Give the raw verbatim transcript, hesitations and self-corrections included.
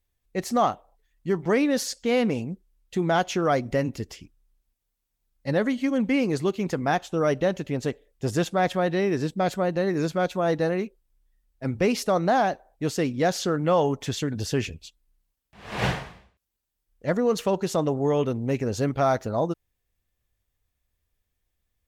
It's not. Your brain is scanning to match your identity. And every human being is looking to match their identity and say, does this match my identity? Does this match my identity? Does this match my identity? And based on that, you'll say yes or no to certain decisions. Everyone's focused on the world and making this impact and all this.